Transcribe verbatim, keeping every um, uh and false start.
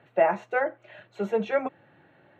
faster. So since you're